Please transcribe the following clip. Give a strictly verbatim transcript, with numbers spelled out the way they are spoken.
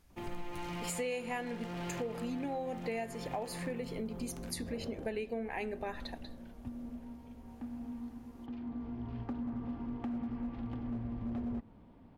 Ich sehe Herrn Vitorino, der sich ausführlich in die diesbezüglichen Überlegungen eingebracht hat.